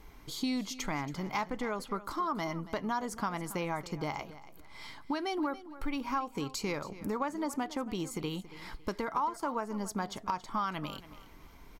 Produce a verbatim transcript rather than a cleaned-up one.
huge trend, and epidurals were common, but not as common as they are today. Women were pretty healthy too. There wasn't as much obesity, but there also wasn't as much autonomy.